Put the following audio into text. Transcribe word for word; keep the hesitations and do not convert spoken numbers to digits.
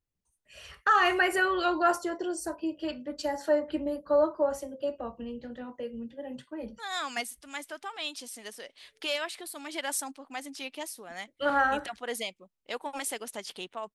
Ai, mas eu, eu gosto de outros, só que, que B T S foi o que me colocou, assim, no K-pop, né? Então tem um apego muito grande com eles. Não, mas, mas totalmente, assim, da sua... Porque eu acho que eu sou uma geração um pouco mais antiga que a sua, né? Aham. Então, por exemplo, eu comecei a gostar de K-pop